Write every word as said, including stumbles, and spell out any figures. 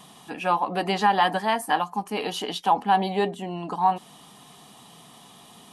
Genre, bah déjà l'adresse, alors quand t'es, j'étais en plein milieu d'une grande